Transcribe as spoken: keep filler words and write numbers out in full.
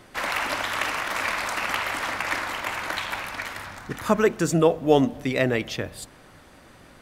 The public does not want the N H S